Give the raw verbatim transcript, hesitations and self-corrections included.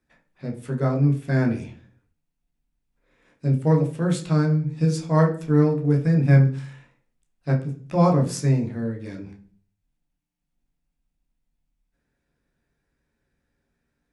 had forgotten Fanny. Then for the first time his heart thrilled within him at the thought of seeing her again.